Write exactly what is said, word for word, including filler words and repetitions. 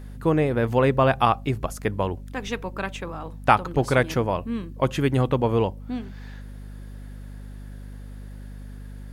výkony ve volejbale a i v basketbalu. Takže pokračoval. Tak, pokračoval. Hmm. Očividně ho to bavilo. Hmm.